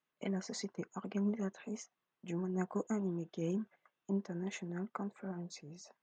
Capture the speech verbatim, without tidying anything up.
est la société organisatrice du Monaco Anime Game International Conferences.